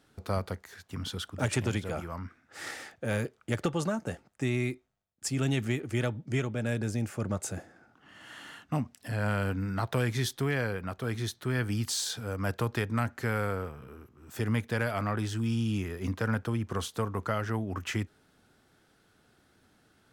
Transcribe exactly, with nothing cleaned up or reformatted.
tak tím se skutečně to zabývám. Jak to poznáte? Ty cíleně vyrobené dezinformace? No, na to existuje, na to existuje víc metod. Jednak firmy, které analyzují internetový prostor, dokážou určit